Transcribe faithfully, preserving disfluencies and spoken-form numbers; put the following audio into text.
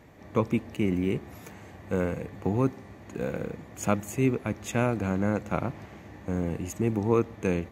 Topic के लिए बहुत सबसे अच्छा गाना था। इसमें बहुत